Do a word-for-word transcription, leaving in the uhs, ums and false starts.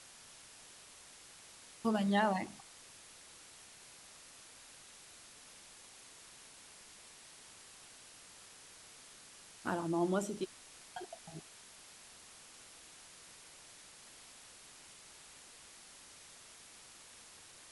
Romagna, ouais. Alors non, moi c'était